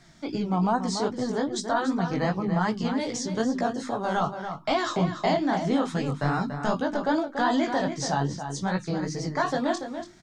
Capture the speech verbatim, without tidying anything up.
Οι μαμάδες οι οποίες δεν γουστάρουν να μαγειρεύουν, Μάκη, είναι, συμβαίνει κάτι φοβερό. Έχουν ένα-δύο φαγητά τα οποία το κάνουν καλύτερα από τις άλλες τις μερακλείδες. Κάθε μέρα